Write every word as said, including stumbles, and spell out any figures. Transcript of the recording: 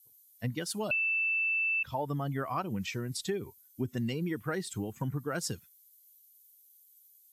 And guess what? Call them on your auto insurance too with the Name Your Price tool from Progressive.